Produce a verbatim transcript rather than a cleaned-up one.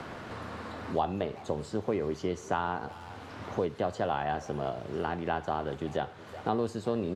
完美，总是会有一些沙会掉下来啊，什么拉里拉扎的，就这样。那如果是说你